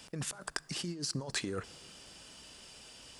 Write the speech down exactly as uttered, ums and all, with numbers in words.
In fact, he is not here.